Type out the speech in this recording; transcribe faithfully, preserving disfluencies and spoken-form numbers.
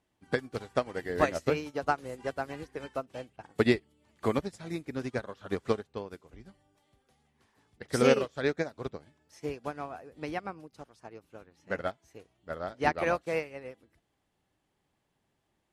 Contentos estamos de que pues vengas. Pues sí, ¿eh? yo también, yo también estoy muy contenta. Oye, ¿conoces a alguien que no diga Rosario Flores todo de corrido? Es que sí. Lo de Rosario queda corto, ¿eh? Sí, bueno, me llaman mucho Rosario Flores. ¿eh? ¿Verdad? Sí. ¿Verdad? Ya creo que...